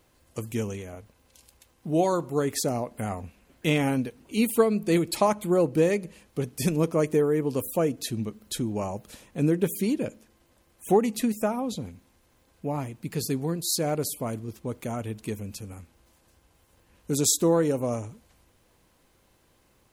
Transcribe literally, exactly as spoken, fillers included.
of Gilead. War breaks out now. And Ephraim, they talked real big, but it didn't look like they were able to fight too, too well. And they're defeated. forty-two thousand. Why? Because they weren't satisfied with what God had given to them. There's a story of a